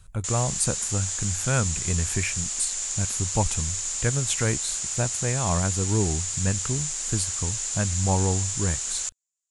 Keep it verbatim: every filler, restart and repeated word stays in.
A glance at the confirmed inefficients at the bottom demonstrates that they are, as a rule, mental, physical, and moral wrecks.